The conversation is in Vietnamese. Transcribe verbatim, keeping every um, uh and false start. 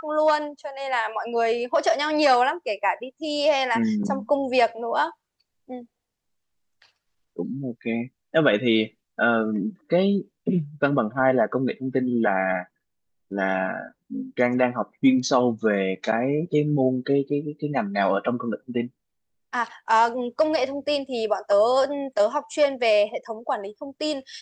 luôn, cho nên là mọi người hỗ trợ nhau nhiều lắm, kể cả đi thi hay là ừ. trong công việc nữa. Ừ. Cũng ok. Nếu vậy thì uh, cái văn bằng hai là công nghệ thông tin là là Trang đang học chuyên sâu về cái cái môn cái cái cái, cái ngành nào ở trong công nghệ thông tin? À, à, công nghệ thông tin thì bọn tớ tớ học chuyên về hệ thống quản lý thông tin,